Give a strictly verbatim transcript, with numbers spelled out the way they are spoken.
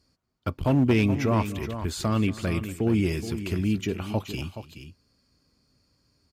Upon being drafted, Pisani played four years of collegiate hockey.